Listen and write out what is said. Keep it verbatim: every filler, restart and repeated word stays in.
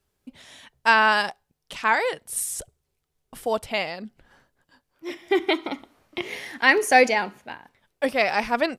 Uh, carrots for tan. I'm so down for that. Okay, I haven't